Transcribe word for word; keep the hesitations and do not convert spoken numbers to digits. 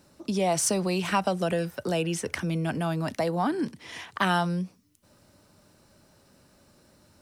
Yeah, so we have a lot of ladies that come in not knowing what they want. Um,